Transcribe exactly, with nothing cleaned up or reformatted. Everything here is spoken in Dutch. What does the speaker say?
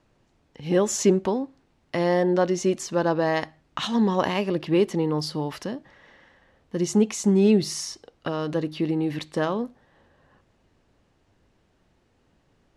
Heel simpel. En dat is iets wat wij allemaal eigenlijk weten in ons hoofd. Hè? Dat is niks nieuws uh, dat ik jullie nu vertel.